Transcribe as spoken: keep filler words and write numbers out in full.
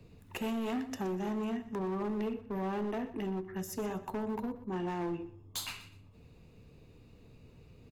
Kenya, Tanzania, Burundi, Rwanda, Demokrasia ya Kongo, Malawi.